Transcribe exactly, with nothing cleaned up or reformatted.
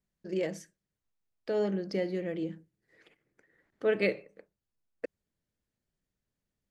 días, todos los días lloraría. Porque